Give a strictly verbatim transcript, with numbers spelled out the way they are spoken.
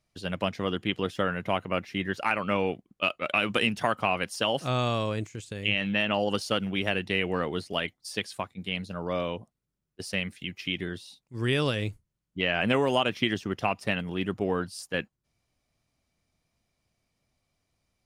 and a bunch of other people are starting to talk about cheaters. I don't know, uh, but in Tarkov itself. Oh, interesting. And then all of a sudden we had a day where it was like six fucking games in a row, the same few cheaters. Really? Yeah, and there were a lot of cheaters who were top ten in the leaderboards that